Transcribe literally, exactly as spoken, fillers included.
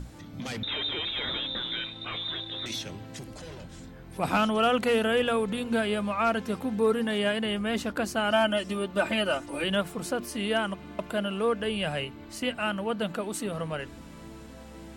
waxaan walaalkay Raila Odinga iyo mucaaradka ku boorinayaa inay meesha ka saaraan dibadbaxyada oo ayna fursad siiyaan qabkan loo dhan yahay si aan wadanka u sii horumarin